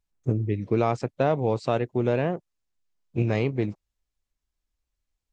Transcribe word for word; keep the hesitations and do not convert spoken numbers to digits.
बिल्कुल आ सकता है, बहुत सारे कूलर हैं। नहीं बिल्कुल।